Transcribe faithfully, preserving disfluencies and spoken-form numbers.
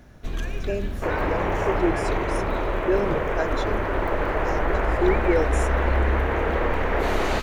Came from young producers Bill McCutcheon and Fu Wilson.